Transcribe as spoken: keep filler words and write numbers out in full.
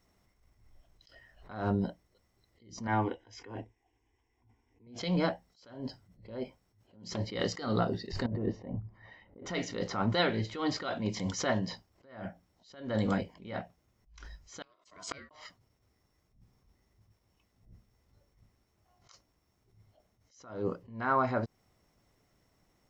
Um, it's now a Skype meeting. Yep, send. Okay, haven't sent it yet. It's going to load. It's going to do its thing. It takes a bit of time. There it is. Join Skype meeting. Send. There. Send anyway. Yeah. So. so So now I have